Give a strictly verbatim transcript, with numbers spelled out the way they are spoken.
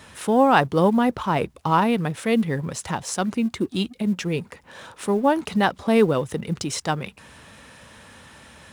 Before I blow my pipe, I and my friend here must have something to eat and drink, for one cannot play well with an empty stomach.